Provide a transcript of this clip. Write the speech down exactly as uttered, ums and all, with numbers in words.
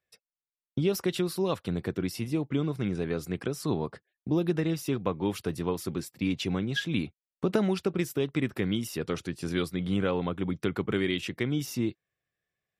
Я вскочил с лавки, на которой сидел, плюнув на незавязанный кроссовок, благодаря всех богов, что одевался быстрее, чем они шли, потому что предстать перед комиссией, а то, что эти звездные генералы могли быть только проверяющей комиссией,